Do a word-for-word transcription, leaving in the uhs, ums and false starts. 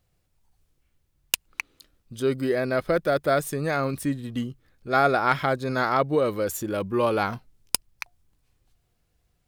Dzogui ene ƒe tata si nye aŋutiɖiɖi la le axadzi na abo eve si le blɔ la.